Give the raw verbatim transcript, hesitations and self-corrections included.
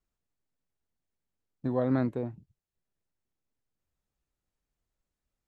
Igualmente.